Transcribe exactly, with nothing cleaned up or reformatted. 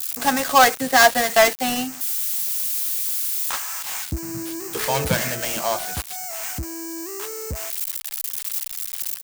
Homecoming Court two thousand thirteen. The phones are in the main office.